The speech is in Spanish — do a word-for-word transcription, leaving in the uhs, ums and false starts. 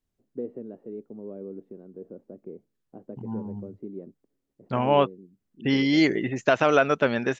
ves en la serie cómo va evolucionando eso hasta que, hasta que se Mm. reconcilian. Está No, bien sí, interesante. y si estás hablando también de